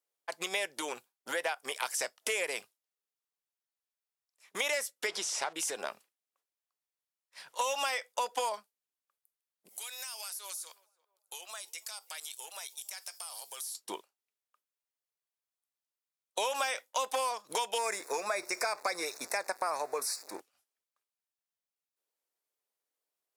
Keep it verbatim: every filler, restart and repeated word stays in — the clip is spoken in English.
het niet meer doen, we dat me accepteren. Mi respecti sabi senang. Oh my opo. Gonna was also. Oh my teka pani, oh my ikatapa hobbelstoel. Oh my opo gobori, oh my teka pani, itatapa hobbelstoel.